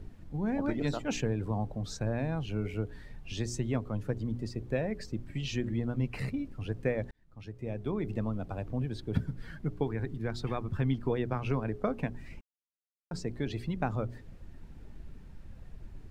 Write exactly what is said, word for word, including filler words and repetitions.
Ouais, On peut ouais, dire bien ça? sûr, je suis allé le voir en concert, je je j'essayais encore une fois d'imiter ses textes et puis je lui ai même écrit quand j'étais quand j'étais ado. Évidemment, il m'a pas répondu parce que le pauvre, il devait recevoir à peu près mille courriers par jour à l'époque. C'est que j'ai fini par, heu